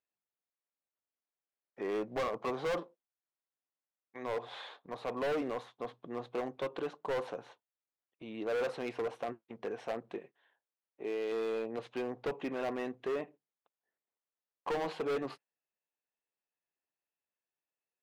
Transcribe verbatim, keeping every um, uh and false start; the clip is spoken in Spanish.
Eh, bueno, el profesor nos, nos habló y nos, nos, nos preguntó tres cosas y la verdad se me hizo bastante interesante. Eh, nos preguntó primeramente cómo se ven